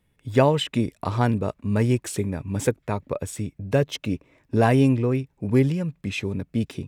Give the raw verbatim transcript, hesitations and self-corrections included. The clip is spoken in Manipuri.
ꯌꯥꯎꯁꯀꯤ ꯑꯍꯥꯟꯕ ꯃꯌꯦꯛ ꯁꯦꯡꯅ ꯃꯁꯛ ꯇꯥꯛꯄ ꯑꯁꯤ ꯗꯆꯀꯤ ꯂꯥꯏꯌꯦꯡꯂꯣꯏ ꯋꯤꯂꯤꯌꯝ ꯄꯤꯁꯣꯅ ꯄꯤꯈꯤ꯫